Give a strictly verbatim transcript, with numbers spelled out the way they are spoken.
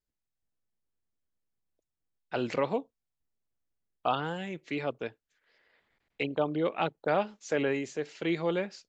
¿Al rojo? Ay, fíjate. En cambio, acá se le dice frijoles